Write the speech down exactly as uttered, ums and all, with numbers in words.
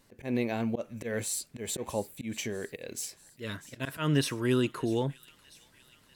depending on what their their so-called future is. Yeah, and I found this really cool.